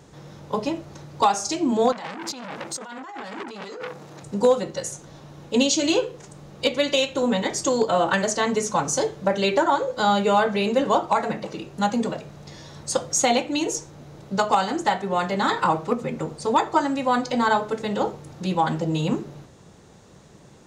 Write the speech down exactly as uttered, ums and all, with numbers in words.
Okay, costing more than three hundred. So one by one we will go with this. Initially it will take two minutes to uh, understand this concept, but later on uh, your brain will work automatically, nothing to worry. So select means the columns that we want in our output window. So what column we want in our output window? We want the name,